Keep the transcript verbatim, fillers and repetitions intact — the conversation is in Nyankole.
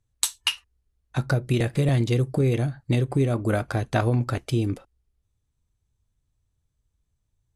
Akapiira k'erangi erikwera n'erikwiragura kataho omu katimba.